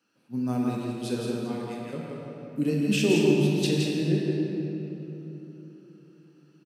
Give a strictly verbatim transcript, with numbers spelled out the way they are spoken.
Bunlarla ilgili güzel sorular geliyor. Üretmiş olduğumuz içerikleri